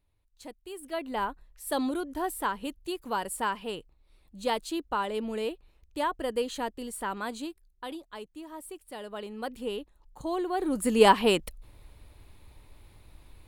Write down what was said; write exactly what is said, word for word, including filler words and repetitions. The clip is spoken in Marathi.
छत्तीसगडला समृद्ध साहित्यिक वारसा आहे, ज्याची पाळेमुळे त्या प्रदेशातील सामाजिक आणि ऐतिहासिक चळवळींमध्ये खोलवर रुजली आहेत.